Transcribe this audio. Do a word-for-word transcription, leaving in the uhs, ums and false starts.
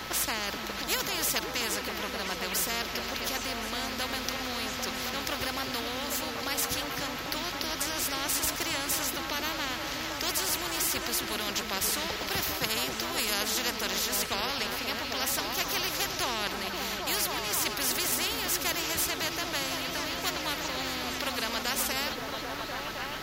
Certo. Eu tenho certeza que o programa deu certo porque a demanda aumentou muito. É um programa novo, mas que encantou todas as nossas crianças do Paraná. Todos os municípios por onde passou, o prefeito e os diretores de escola, enfim, a população quer que ele retorne. E os municípios vizinhos querem receber também. Então, quando uma, um programa dá certo,